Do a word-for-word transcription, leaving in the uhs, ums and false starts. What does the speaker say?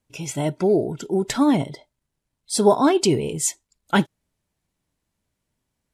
because they're bored or tired. So what I do is, I